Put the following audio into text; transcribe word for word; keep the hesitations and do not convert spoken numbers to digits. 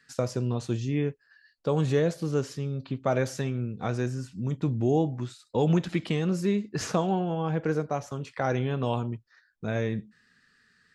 está sendo o nosso dia. Então, gestos assim que parecem, às vezes, muito bobos ou muito pequenos e são uma representação de carinho enorme, né?